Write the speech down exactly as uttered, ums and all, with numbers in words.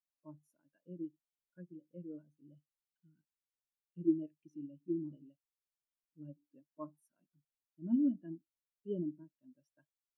patsaita eri, kaikille erilaisille ää, erimerkkisille jumalille laitettuja patsaita. Ja mä luen tämän pienen pätkän tästä